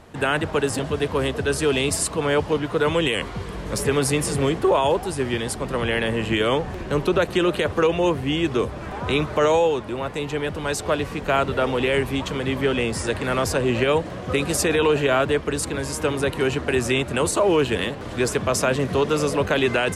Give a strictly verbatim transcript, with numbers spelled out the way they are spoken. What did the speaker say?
Por exemplo, decorrente das violências, como é o público da mulher. Nós temos índices muito altos de violência contra a mulher na região. Então, tudo aquilo que é promovido em prol de um atendimento mais qualificado da mulher vítima de violências aqui na nossa região tem que ser elogiado, e é por isso que nós estamos aqui hoje presentes, não só hoje, né? Devia ter passagem em todas as localidades